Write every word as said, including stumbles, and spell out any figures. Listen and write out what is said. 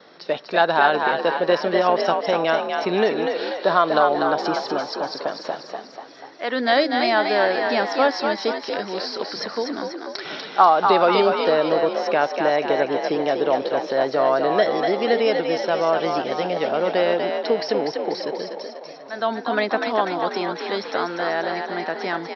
utveckla det här arbetet. Men det som vi har avsatt pengar till nu, det handlar om nazismens konsekvenser. Är du nöjd med gensvaret som vi fick hos oppositionen? Ja, det var ju inte något skarpt läge där vi tvingade dem till att säga ja eller nej. Vi ville redovisa vad regeringen gör och det togs emot positivt. Men de kommer inte att ha något inflytande eller ni kommer inte att jämka?